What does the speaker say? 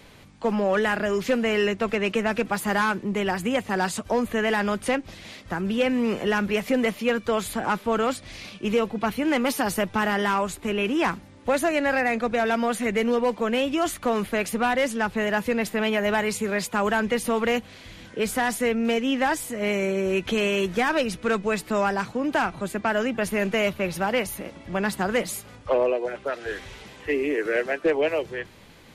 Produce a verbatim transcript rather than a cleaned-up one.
como la reducción del toque de queda que pasará de las diez a las once de la noche, también la ampliación de ciertos aforos y de ocupación de mesas para la hostelería. Pues hoy en Herrera en Cope hablamos de nuevo con ellos, con FEXBares, la Federación Extremeña de Bares y Restaurantes, sobre esas medidas eh, que ya habéis propuesto a la Junta. José Parodi, presidente de FEXBares, eh, buenas tardes. Hola, buenas tardes. Sí, realmente, bueno,